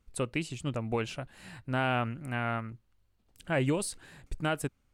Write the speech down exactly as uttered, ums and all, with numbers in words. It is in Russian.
пятьсот тысяч, ну там больше, на э, iOS, пятнадцать